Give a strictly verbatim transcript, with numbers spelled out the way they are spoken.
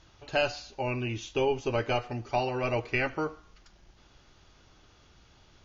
tests on these stoves that I got from Colorado Camper.